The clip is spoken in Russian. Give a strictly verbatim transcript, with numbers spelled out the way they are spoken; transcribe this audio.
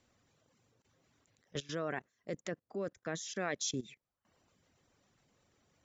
Жора это кот кошачий.